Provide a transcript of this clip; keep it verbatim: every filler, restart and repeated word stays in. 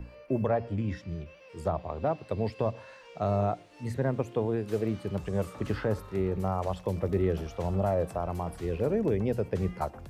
убрать лишний запах, да, потому что, э, несмотря на то, что вы говорите, например, в путешествии на морском побережье, что вам нравится аромат свежей рыбы, нет, это не так.